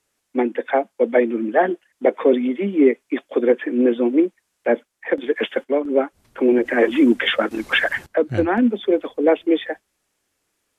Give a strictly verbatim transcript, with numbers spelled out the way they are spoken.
منطقه و بین الملل به کارگیری این قدرت نظامی در حفظ استقلال و تمامیت ارضی او کشور می باشه. بنابراین به صورت خلاص میشه